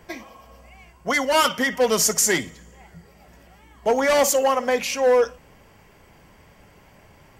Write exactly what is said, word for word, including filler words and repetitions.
We want people to succeed, but we also want to make sure